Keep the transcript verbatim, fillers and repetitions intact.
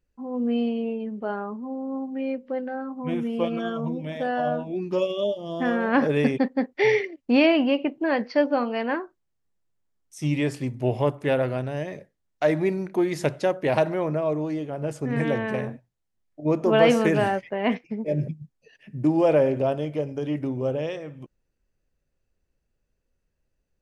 बाहों में बाहों में पनाहों मैं में पनाहों में आऊंगा। आऊंगा। हाँ। अरे ये ये कितना अच्छा सॉन्ग है ना। सीरियसली बहुत प्यारा गाना है। आई I मीन mean, कोई सच्चा प्यार में हो ना और वो ये गाना सुनने लग जाए, हाँ, वो तो बड़ा ही बस फिर मजा आता है। डूबा रहे, गाने के अंदर ही डूबा रहे।